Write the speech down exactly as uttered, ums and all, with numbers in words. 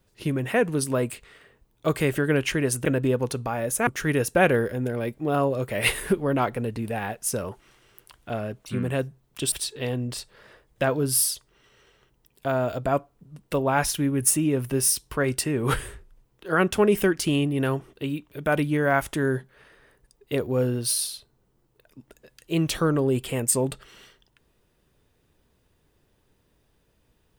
human head was like, okay, if you're going to treat us, they're going to be able to buy us out, treat us better. And they're like, well, okay, we're not going to do that. So uh, human mm. head just, and that was uh, about the last we would see of this Prey two. Around twenty thirteen, you know, a, about a year after it was internally canceled,